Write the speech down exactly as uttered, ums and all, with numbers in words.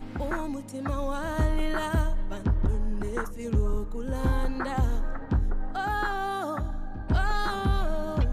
umutima walila bantu nefilo kulanda.